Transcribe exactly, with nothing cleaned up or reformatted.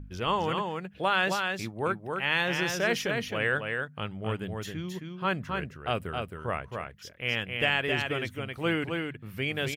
his own. own. Plus, Plus, he worked, he worked as, as a session, session player, player on more on than more two hundred, two hundred other, other projects. projects. And, and that, that is going to conclude Venus